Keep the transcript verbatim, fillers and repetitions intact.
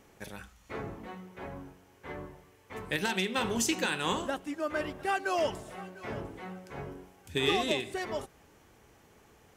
Es la misma música, ¿no? ¡Latinoamericanos! Sí. Todos hemos...